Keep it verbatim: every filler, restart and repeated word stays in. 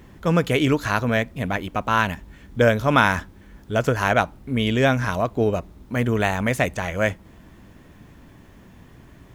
ก็เมื่อกี้อีลูกค้าคนนี้เห็นป่ะอีป้าๆเนี่ยเดินเข้ามาแล้วสุดท้ายแบบมีเรื่องหาว่ากูแบบไม่ดูแลไม่ใส่ใจเว้ย